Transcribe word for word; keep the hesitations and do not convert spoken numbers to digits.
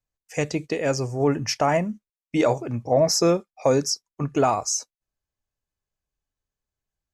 fertigte er sowohl in Stein wie auch in Bronze, Holz und Glas.